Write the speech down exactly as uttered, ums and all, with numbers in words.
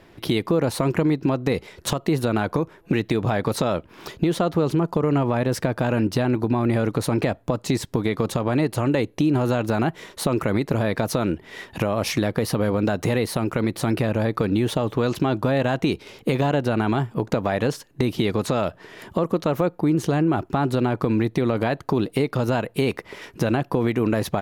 देखिएको र संक्रमित मध्ये छत्तीस जनाको मृत्यु भएको छ। न्यू साउथ वेल्समा कोरोना भाइरसका कारण ज्यान गुमाउनेहरूको संख्या पच्चीस पुगेको छ भने झण्डै तीन हजार जना संक्रमित रहेका छन् र अस्ट्रेलियाकै सबैभन्दा धेरै संक्रमित संख्या रहेको न्यू साउथ वेल्समा गए राति एघार जनामा उक्त भाइरस देखिएको छ। अर्कोतर्फ क्वीन्सल्यान्डमा पाँच जनाको मृत्यु लगायत कुल एक हजार एक जना कोभिड उन्नाइस